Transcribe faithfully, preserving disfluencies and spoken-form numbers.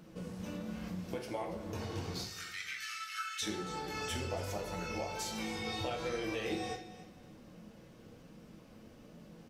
Which model? Two. Two by five hundred watts. five hundred eight?